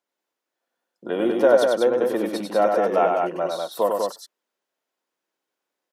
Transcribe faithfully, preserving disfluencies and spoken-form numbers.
Le vita es plen de felicitate e lacrimas, fortia.